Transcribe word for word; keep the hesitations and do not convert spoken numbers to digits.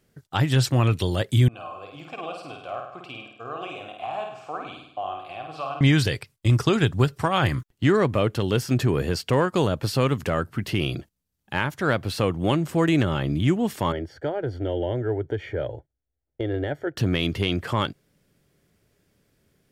I just wanted to let you know that you can listen to Dark Poutine early and ad-free on Amazon Music, included with Prime. You're about to listen to a historical episode of Dark Poutine. After episode one forty-nine, you will find Scott is no longer with the show. In an effort to maintain continuity,